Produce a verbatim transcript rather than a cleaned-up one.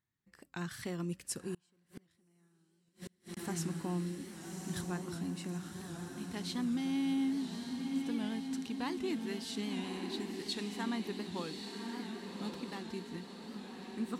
האחר המקצועי שלפני כן היה תפס מקום נכבד בחיים שלך? הייתה שם, זאת אומרת, קיבלתי את זה ש... ש... שאני שמה את זה בהולד. מאוד קיבלתי את זה. אני כבר